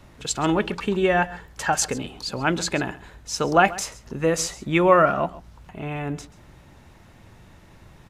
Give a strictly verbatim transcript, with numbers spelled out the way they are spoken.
just on Wikipedia, Tuscany. So I'm just going to select this U R L and